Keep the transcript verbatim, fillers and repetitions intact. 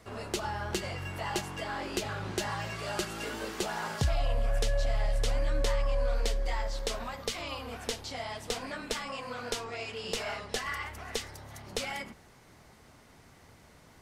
Do it wild, live faster, young bad girls do it wild. Chain hits my chest when I'm banging on the dashboard. My chain hits my chest when I'm banging on the radio. Get back, get